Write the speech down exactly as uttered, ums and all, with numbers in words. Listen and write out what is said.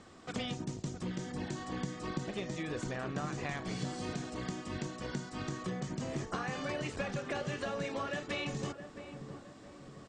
I mean, I can't do this, man. I'm not happy. I'm really special because there's only one of me.